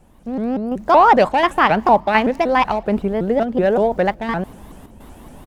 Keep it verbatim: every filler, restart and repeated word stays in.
ก็เดี๋ยวค่อยรักษากันต่อไปไม่เป็นไรเอาเป็นทีละเรื่องทีละโรคไปละกัน